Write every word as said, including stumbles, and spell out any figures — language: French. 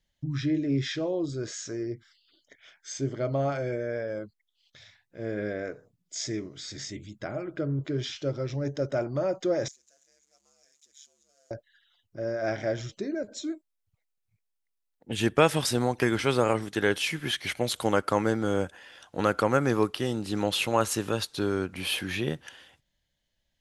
bouger les choses, c'est c'est vraiment euh, euh, c'est c'est c'est vital, comme que je te rejoins totalement. Toi, est-ce que tu as quelque chose à, à rajouter là-dessus? J'ai pas forcément quelque chose à rajouter là-dessus, puisque je pense qu'on a quand même, euh, on a quand même évoqué une dimension assez vaste euh, du sujet.